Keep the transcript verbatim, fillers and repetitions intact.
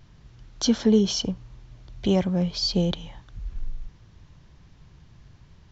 тифлиси первая серия